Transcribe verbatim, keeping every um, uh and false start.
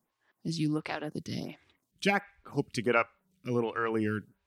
as you look out at the day. Jack hoped to get up a little earlier